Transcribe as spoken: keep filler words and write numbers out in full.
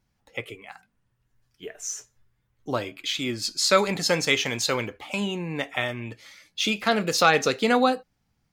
picking at. Yes. Like, she is so into sensation and so into pain, and she kind of decides, like, you know what?